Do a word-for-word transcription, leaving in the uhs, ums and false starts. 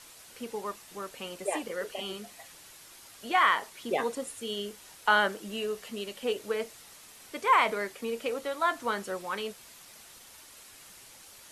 people were, were paying to yeah, see. They were paying, yeah, people yeah. to see um, you communicate with the dead or communicate with their loved ones or wanting